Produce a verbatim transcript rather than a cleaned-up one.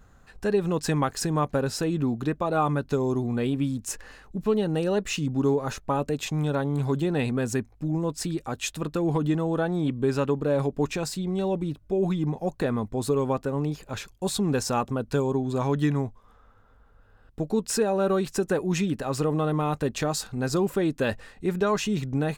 Tedy v noci Maxima Perseidu, kdy padá meteorů nejvíc. Úplně nejlepší budou až páteční ranní hodiny. Mezi půlnocí a čtvrtou hodinou raní by za dobrého počasí mělo být pouhým okem pozorovatelných až osmdesát meteorů za hodinu. Pokud si ale roj chcete užít a zrovna nemáte čas, nezoufejte. I v dalších dnech